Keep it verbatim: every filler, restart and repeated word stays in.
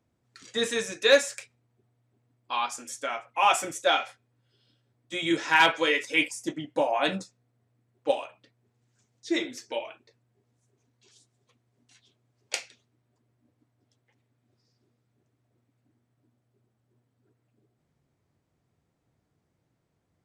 This is a disc. Awesome stuff. Awesome stuff. Do you have what it takes to be Bond? Bond. James Bond.